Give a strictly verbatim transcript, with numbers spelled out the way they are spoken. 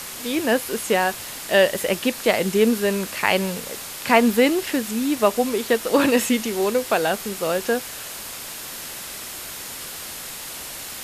Es ist ja, äh, es ergibt ja in dem Sinn keinen keinen Sinn für sie, warum ich jetzt ohne sie die Wohnung verlassen sollte.